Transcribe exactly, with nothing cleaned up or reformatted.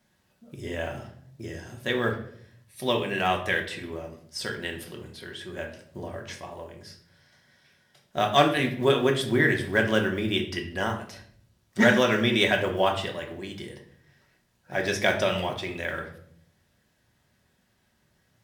Yeah, yeah. They were floating it out there to um, certain influencers who had large followings. Uh, un- what, what's weird is Red Letter Media did not. Red Letter Media had to watch it like we did. I just got done watching their